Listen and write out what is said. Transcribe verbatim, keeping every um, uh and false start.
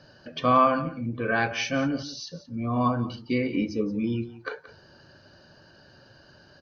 Electron interactions, muon decay is weak.